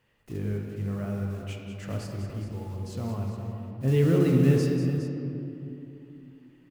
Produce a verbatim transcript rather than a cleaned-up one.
you know, rather than tr- trusting people and so on. And they really miss it.